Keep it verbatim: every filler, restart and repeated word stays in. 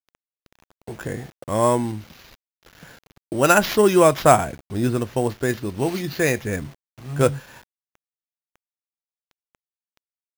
Okay. Um, when I saw you outside, when you was on the phone with Space Ghost, what were you saying to him? Mm-hmm.